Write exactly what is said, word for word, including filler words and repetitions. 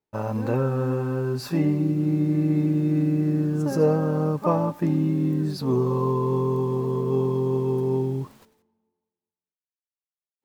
Anders fields a poppy's woe.